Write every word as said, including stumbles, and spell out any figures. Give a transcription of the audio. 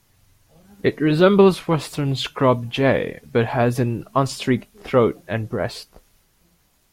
It resembles western scrub jay, but has an unstreaked throat and breast.